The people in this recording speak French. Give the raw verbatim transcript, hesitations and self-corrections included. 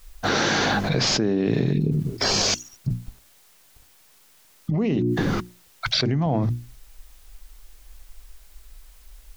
C'est... Oui, absolument.